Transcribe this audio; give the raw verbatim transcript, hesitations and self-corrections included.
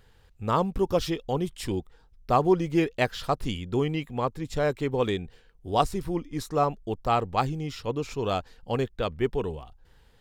নাম প্রকাশে অনিচ্ছুক তাবলীগের এক সাথী দৈনিক মাতৃছায়াকে বলেন, ওয়াসিফুল ইসলাম ও তার বাহিনীর সদস্যরা অনেকটা বেপরোয়া